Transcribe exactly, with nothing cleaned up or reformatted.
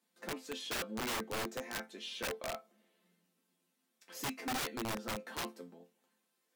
comes to shove, we are going to have to show up. See, commitment is uncomfortable.